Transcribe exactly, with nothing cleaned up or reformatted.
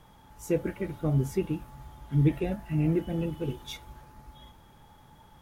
separated from the city and became an independent village.